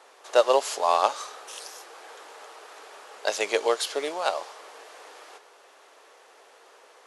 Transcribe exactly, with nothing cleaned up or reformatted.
that little flaw, I think it works pretty well.